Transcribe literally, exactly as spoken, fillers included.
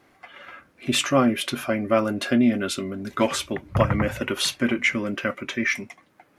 He strives to find Valentinianism in the Gospel by a method of spiritual interpretation.